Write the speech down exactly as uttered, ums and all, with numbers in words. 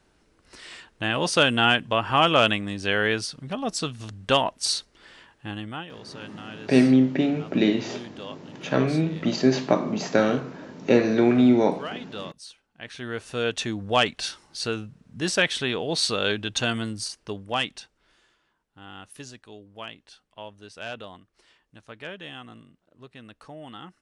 Now also note, by highlighting these areas, we've got lots of dots, and you may also notice Pemimpin Place, Changi Business Park Vista, and Lonely Walk. Grey dots actually refer to weight, so this actually also determines the weight, uh, physical weight of this add-on. And if I go down and look in the corner,